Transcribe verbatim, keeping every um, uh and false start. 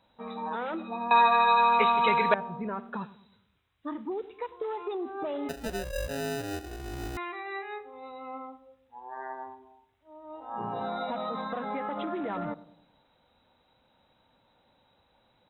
Es tikai gribētu zināt, kas. Varbūt, ka to zina Pēteris. Tad uzprasiet taču viņam.